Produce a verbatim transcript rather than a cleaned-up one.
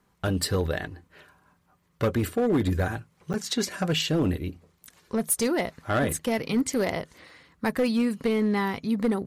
until then. But before we do that, let's just have a show, Nidhi. Let's do it. All right. Let's get into it. Marco, you've been uh, you've been